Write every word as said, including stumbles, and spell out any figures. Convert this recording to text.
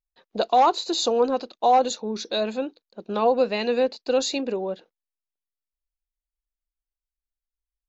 De âldste soan hat it âldershûs urven dat no bewenne wurdt troch syn broer.